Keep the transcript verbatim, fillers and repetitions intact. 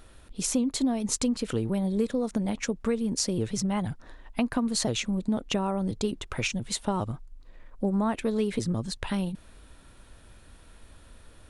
He seemed to know instinctively when a little of the natural brilliancy of his manner and conversation would not jar on the deep depression of his father, or might relieve his mother's pain.